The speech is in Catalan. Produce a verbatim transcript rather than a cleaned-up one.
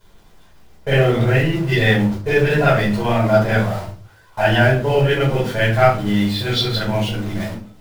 El rei, direu, té dret a veto en la terra. Allà el poble no pot fer cap llei sense el seu consentiment.